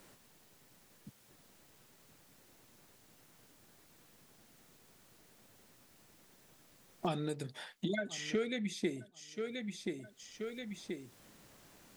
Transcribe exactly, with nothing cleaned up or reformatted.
Anladım. Ya şöyle bir şey, şöyle bir şey, şöyle bir şey.